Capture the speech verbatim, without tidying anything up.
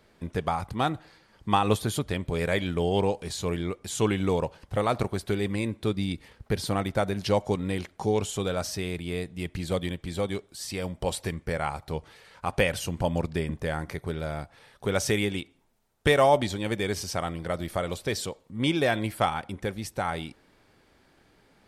Batman, ma allo stesso tempo era il loro e solo il, solo il loro. Tra l'altro questo elemento di personalità del gioco nel corso della serie, di episodio in episodio, si è un po' stemperato, ha perso un po' mordente anche quella, quella serie lì. Però bisogna vedere se saranno in grado di fare lo stesso. Mille anni fa intervistai